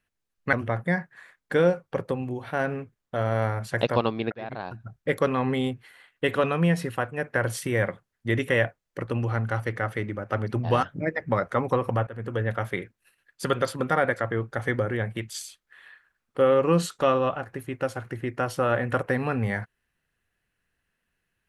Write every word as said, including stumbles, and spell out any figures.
nampaknya ke pertumbuhan uh, sektor Ekonomi negara. ekonomi ekonomi yang sifatnya tersier. Jadi kayak pertumbuhan kafe-kafe di Batam itu Ya. banyak banget. Kamu kalau ke Batam itu banyak kafe. Sebentar-sebentar ada kafe kafe baru yang hits. Terus kalau aktivitas-aktivitas uh, entertainment ya,